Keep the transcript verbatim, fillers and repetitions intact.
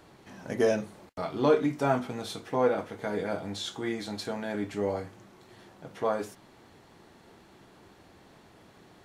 Again, lightly dampen the supplied applicator and squeeze until nearly dry. Apply